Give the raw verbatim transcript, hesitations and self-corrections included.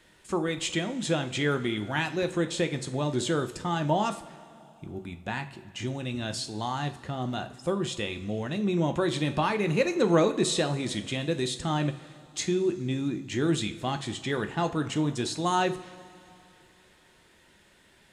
For Rich Jones, I'm Jeremy Ratliff. Rich taking some well-deserved time off. He will be back joining us live come Thursday morning. Meanwhile, President Biden hitting the road to sell his agenda, this time to New Jersey. Fox's Jared Halpern joins us live.